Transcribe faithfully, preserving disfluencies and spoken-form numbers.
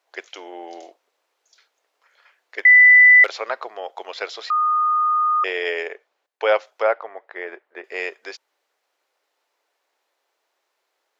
que tu, que tu persona como, como ser social eh, pueda, pueda como que de, eh, de,